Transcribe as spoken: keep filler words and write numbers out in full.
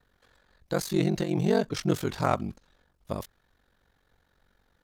Dass wir hinter ihm her geschnüffelt haben, war